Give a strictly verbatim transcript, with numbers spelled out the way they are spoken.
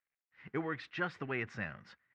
It works just the way it sounds.